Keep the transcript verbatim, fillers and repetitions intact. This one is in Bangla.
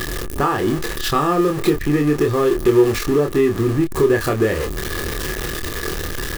তাই শাহ আলমকে ফিরে যেতে হয় এবং সুরাতে দুর্ভিক্ষ দেখা দেয়।